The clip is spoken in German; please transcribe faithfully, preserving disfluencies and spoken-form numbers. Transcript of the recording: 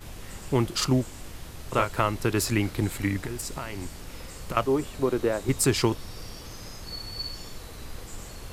und schlug an der Kante des linken Flügels ein. Dadurch wurde der Hitzeschutz